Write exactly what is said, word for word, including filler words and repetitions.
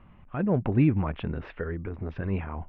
I don't believe much in this fairy business anyhow.